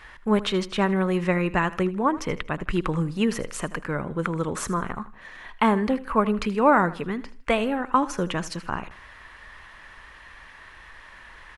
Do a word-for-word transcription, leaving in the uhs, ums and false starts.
which is generally very badly wanted by the people who use it, said the girl with a little smile. And, according to your argument, they are also justified.